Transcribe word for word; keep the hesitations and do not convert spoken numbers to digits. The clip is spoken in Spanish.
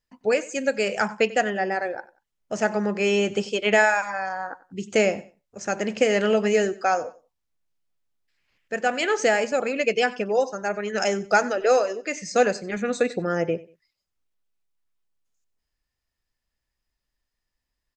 pues siento que afectan a la larga. O sea, como que te genera, viste, o sea, tenés que tenerlo medio educado. Pero también, o sea, es horrible que tengas que vos andar poniendo, educándolo, edúquese solo, señor, yo no soy su madre.